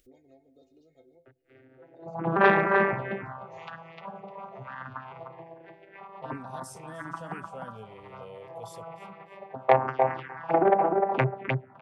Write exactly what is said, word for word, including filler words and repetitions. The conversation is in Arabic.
لهم ان هم دلوقتي لازم هرموه. انا حاسس ان هي مشابهه شويه للقصه.